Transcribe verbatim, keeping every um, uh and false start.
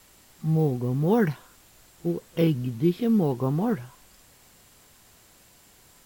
Mågamål. Hun eide ikke mågamål.